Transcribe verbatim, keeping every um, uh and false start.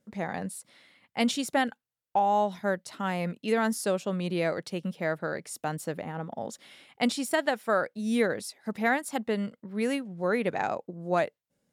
parents, and she spent all her time either on social media or taking care of her expensive animals. And she said that for years, her parents had been really worried about what